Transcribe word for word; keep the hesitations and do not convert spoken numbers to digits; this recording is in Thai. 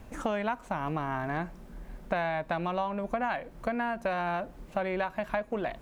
เคยรักษามานะแต่แต่มาลองดูก็ได้ก็น่าจะสรีระคล้ายๆคุณแหละ